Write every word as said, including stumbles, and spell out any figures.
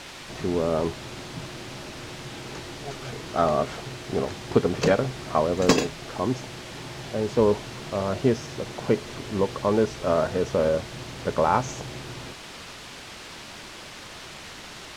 to uh, uh, you know, put them together however it comes. And so uh, here's a quick look on this. Uh, here's uh, the glass.